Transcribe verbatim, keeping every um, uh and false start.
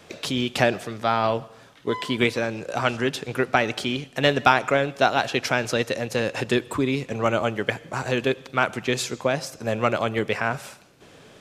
key count from val were key greater than one hundred and group by the key. And in the background, that'll actually translate it into Hadoop query and run it on your Hadoop MapReduce request and then run it on your behalf.